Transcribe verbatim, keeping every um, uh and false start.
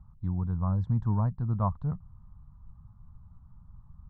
You would advise me to write to the doctor?"